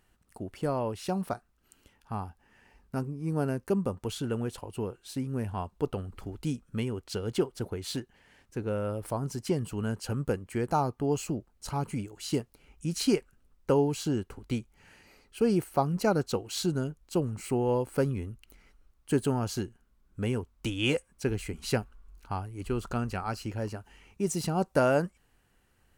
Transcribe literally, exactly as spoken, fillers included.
股票相反啊。那另外呢，根本不是人为炒作，是因为哈、啊、不懂土地没有折旧这回事。这个房子建筑呢，成本绝大多数差距有限，一切都是土地，所以房价的走势呢众说纷纭。最重要是没有跌这个选项啊，也就是刚刚讲阿奇开始讲，一直想要等，